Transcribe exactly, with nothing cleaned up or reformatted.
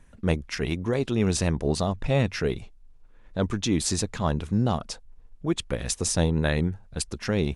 Meg tree greatly resembles our pear tree and produces a kind of nut, which bears the same name as the tree.